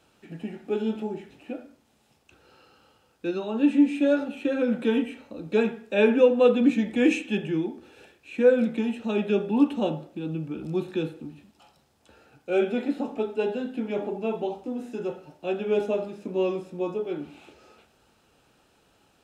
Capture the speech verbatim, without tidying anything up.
J'étais pas de toi, je Dedim anne şey şehir şehir genç genç evli olmadığım için genç de diyor. Şehir genç hayda bulutan yani böyle muskasım için. Evdeki sohbetlerden tüm yapımdan baktım size de anne ve sanki sımalı sımadı benim.